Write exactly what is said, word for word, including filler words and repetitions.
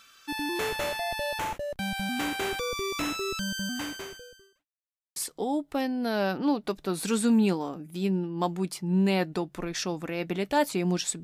Open, ну, тобто, зрозуміло, він, мабуть, не допройшов реабілітацію і може собі